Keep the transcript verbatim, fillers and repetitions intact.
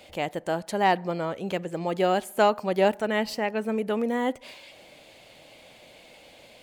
Tehát a családban a, inkább ez a magyar szak, magyar tanárság az, ami dominált.